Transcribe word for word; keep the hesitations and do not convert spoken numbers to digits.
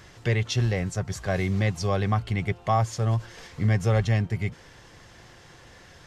per eccellenza pescare in mezzo alle macchine che passano, in mezzo alla gente che